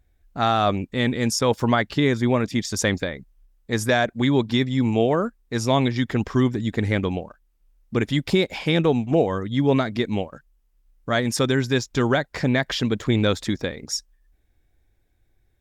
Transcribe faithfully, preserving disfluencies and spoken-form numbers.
Um, and, and so for my kids, we want to teach the same thing, is that we will give you more as long as you can prove that you can handle more. But if you can't handle more, you will not get more, right? And so there's this direct connection between those two things.